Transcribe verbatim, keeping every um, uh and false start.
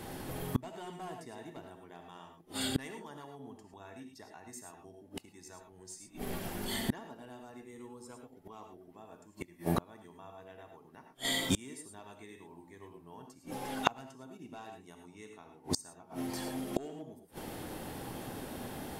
Bagamba nti ali balamula mangu naye omwana w'omuntu bw'alijja alisanga okukkiriza ku nsi n'abalala abaali beerowoozako ku bwabwe okuba abatuukirivu nga banyoma abalala bonna. Yesu n'abagerera olugero luno nti abantu babiri baalinnya mu yeekaalu okusaba, omu